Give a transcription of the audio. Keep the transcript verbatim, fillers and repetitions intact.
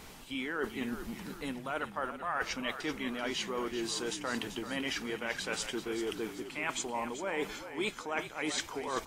here in, in the latter part of March, when activity in the ice road is uh, starting to diminish, we have access to the, the, the camps along the way, we collect ice core